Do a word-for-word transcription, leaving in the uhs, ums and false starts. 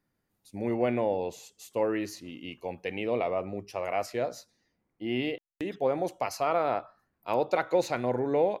Muy buenos stories y, y contenido, la verdad, muchas gracias. Y sí, podemos pasar a, a otra cosa, ¿no, Rulo?